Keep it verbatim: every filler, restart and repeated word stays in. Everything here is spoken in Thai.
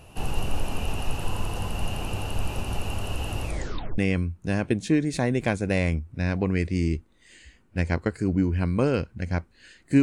name นะฮะเป็นชื่อที่ใช้ในการแสดงนะฮะบนเวทีนะครับก็คือวิลแฮมเมอร์นะครับคือ